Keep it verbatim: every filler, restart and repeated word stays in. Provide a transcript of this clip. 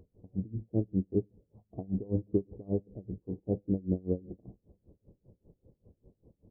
these sentences I'm going to apply as a professional narrator.